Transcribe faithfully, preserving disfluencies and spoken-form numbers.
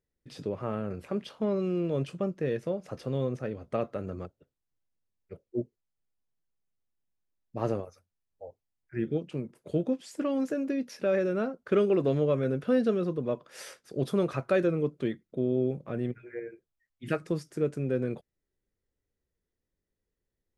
지도 한 삼천 원 초반대에서 사천 원 사이 왔다 갔다 한단 말이야. 고- 맞아, 맞아. 어. 그리고 좀 고급스러운 샌드위치라 해야 되나? 그런 걸로 넘어가면은 편의점에서도 막 오천 원 가까이 되는 것도 있고, 아니면 이삭 토스트 같은 데는